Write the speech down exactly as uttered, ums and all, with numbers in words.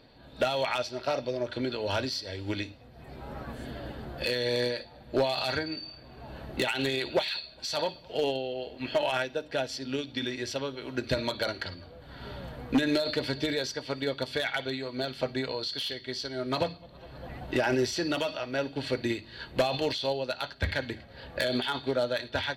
dhaawacaasna qaar badan oo kamid ah oo halis yahay wali ee waa arin yaani wax sabab oo muxuu ahay dadkaasi loo dilay iyo sabab ay u dhintaan ma garan karno nin meel cafeteria iska fadhiyo kafee cabayo meel fadhiyo oo iska sheekeysanayo nabad yaani si nabad ah meel ku fadhiyo baabuur soo wada agta ka dhig ee maxaan ku yiraahdaa inta